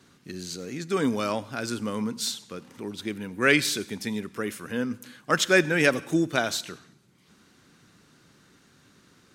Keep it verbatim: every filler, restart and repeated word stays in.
is uh, he's doing well, has his moments, but the Lord's given him grace, so continue to pray for him. Aren't you glad to know you have a cool pastor?